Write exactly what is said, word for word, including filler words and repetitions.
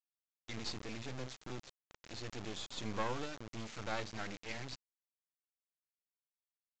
in die Sint-Elisabethsvloed zitten dus symbolen die verwijzen naar die ernst